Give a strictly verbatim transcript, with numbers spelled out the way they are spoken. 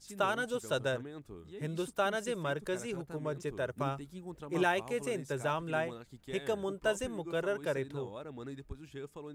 हिन्दुस्तान जो सदर हिन्दुस्तान जे मर्कज़ी हुकूमत जे तरफ़ां इलाइक़े जे इंतिज़ाम लाइ हिक मुंतज़िम मुक़रर करे थो।